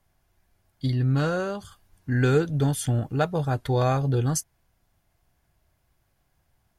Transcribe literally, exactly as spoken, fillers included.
Il meurt le dans son laboratoire de l'Institut.